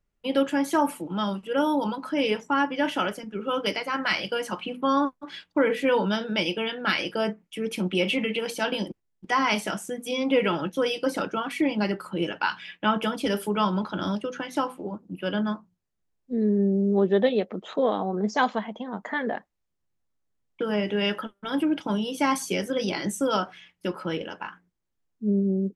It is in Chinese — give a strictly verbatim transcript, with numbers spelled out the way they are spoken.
因为都穿校服嘛，我觉得我们可以花比较少的钱，比如说给大家买一个小披风，或者是我们每一个人买一个就是挺别致的这个小领带、小丝巾这种，做一个小装饰应该就可以了吧？然后整体的服装我们可能就穿校服，你觉得呢？嗯，我觉得也不错，我们校服还挺好看的。对对，可能就是统一一下鞋子的颜色就可以了吧？嗯，